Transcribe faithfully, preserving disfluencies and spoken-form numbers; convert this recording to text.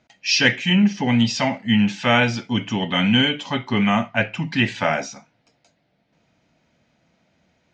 chacune fournissant une phase autour d'un neutre commun à toutes les phases.